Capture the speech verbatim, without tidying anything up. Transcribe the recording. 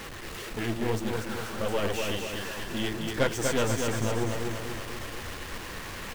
религиозных товарищей, и как это связано с технологией.